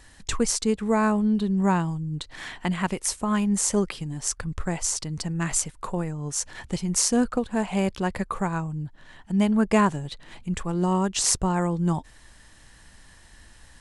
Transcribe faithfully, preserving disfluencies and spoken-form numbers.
twisted round and round, and have its fine silkiness compressed into massive coils that encircled her head like a crown, and then were gathered into a large spiral knot.